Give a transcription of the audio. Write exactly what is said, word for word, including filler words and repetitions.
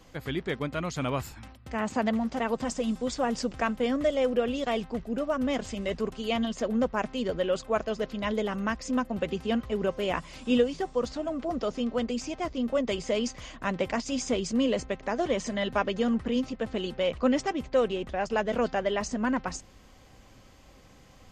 Felipe, cuéntanos en Abad. Casa de Monzaragoza se impuso al subcampeón de la Euroliga, el Kukuruba Mersin de Turquía, en el segundo partido de los cuartos de final de la máxima competición europea. Y lo hizo por solo un punto, cincuenta y siete a cincuenta y seis, ante casi seis mil espectadores en el pabellón Príncipe Felipe. Con esta victoria y tras la derrota de la semana pasada,